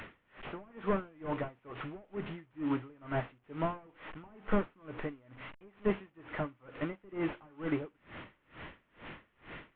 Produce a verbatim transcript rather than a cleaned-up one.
So I just wanted your guys' thoughts. What would you do with Lionel Messi tomorrow? My personal opinion, if this is discomfort, and if it is, I really hope